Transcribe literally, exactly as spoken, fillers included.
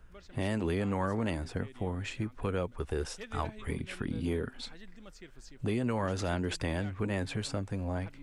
And Leonora would answer, for she put up with this outrage for years. Leonora, as I understand, would answer something like,